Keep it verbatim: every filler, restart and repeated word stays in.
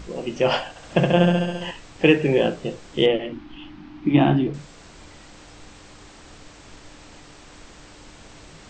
말이죠. 그랬던 것 같아요. 예. 그게 아주